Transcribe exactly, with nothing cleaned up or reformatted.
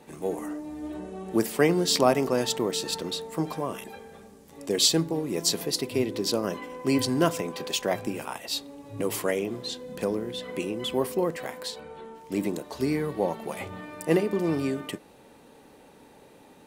and more. With frameless sliding glass door systems from Klein. Their simple yet sophisticated design leaves nothing to distract the eyes. No frames, pillars, beams, or floor tracks, leaving a clear walkway, enabling you to